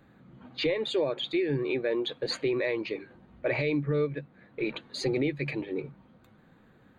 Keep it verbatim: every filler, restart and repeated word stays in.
James Watt didn't invent a steam engine, but he improved it significantly.